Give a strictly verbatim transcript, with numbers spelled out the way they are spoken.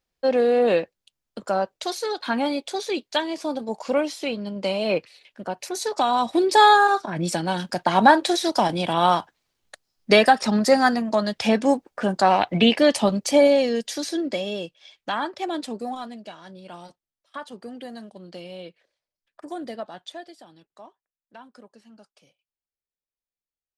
를 그러니까 투수 당연히 투수 입장에서는 뭐 그럴 수 있는데 그러니까 투수가 혼자가 아니잖아. 그러니까 나만 투수가 아니라 내가 경쟁하는 거는 대부 그러니까 리그 전체의 투수인데 나한테만 적용하는 게 아니라 다 적용되는 건데 그건 내가 맞춰야 되지 않을까? 난 그렇게 생각해.